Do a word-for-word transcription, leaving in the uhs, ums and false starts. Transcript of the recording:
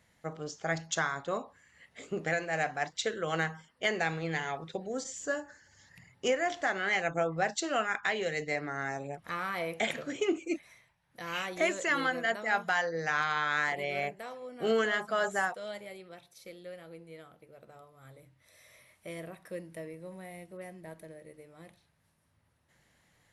proprio stracciato per andare a Barcellona e andammo in autobus. In realtà non era proprio Barcellona, a Lloret de Mar. Ah, E ecco. quindi Ah, e io siamo andate a ricordavo, ballare, ricordavo una una cosa, una cosa. storia di Barcellona, quindi no, ricordavo male. Eh, raccontami come è andata l'Ore dei Mar?